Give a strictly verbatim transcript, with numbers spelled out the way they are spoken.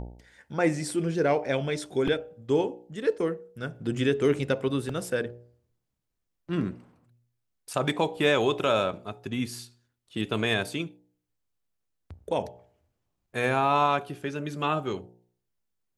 Mas isso, no geral, é uma escolha do diretor, né? Do diretor, quem tá produzindo a série. Hum, sabe qual que é outra atriz que também é assim? Qual? É a que fez a Miss Marvel.